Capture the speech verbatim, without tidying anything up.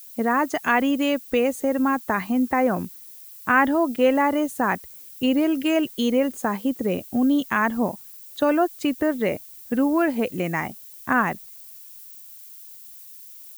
ᱨᱟᱡᱽ ᱟᱹᱨᱤ ᱨᱮ ᱯᱮ ᱥᱮᱨᱢᱟ ᱛᱟᱦᱮᱱ ᱛᱟᱭᱚᱢ ᱟᱨᱦᱚᱸ ᱜᱮᱞᱟᱨᱮ ᱥᱟᱴ ᱤᱨᱟᱹᱞᱜᱮᱞ ᱤᱨᱟᱹᱞ ᱥᱟᱹᱦᱤᱛ ᱨᱮ ᱩᱱᱤ ᱟᱨᱦᱚᱸ ᱪᱚᱞᱚᱛ ᱪᱤᱛᱟᱹᱨ ᱨᱮ ᱨᱩᱣᱟᱹᱲ ᱦᱮᱡ ᱞᱮᱱᱟᱭ ᱟᱨ